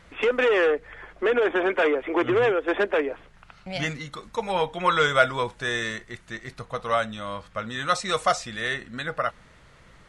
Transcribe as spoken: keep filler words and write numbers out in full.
Diciembre, menos de sesenta días, cincuenta y nueve o sesenta días. Bien, Bien ¿y cómo, cómo lo evalúa usted este, estos cuatro años, Palmiro? No ha sido fácil, ¿eh? Menos para...